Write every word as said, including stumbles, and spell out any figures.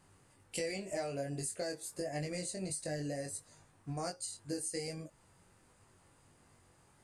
Kevin Eldon describes the animation style as much the same